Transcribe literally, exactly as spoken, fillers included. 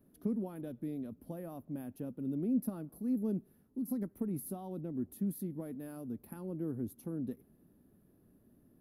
Could wind up being a playoff matchup. And in the meantime, Cleveland looks like a pretty solid number two seed right now. The calendar has turned to